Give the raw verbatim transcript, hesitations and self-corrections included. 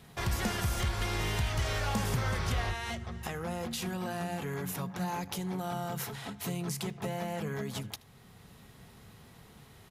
I read your letter, fell back in love. Things get better, you